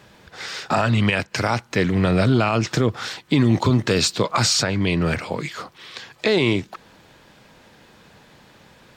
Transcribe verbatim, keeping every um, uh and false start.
anime attratte l'una dall'altro in un contesto assai meno eroico. E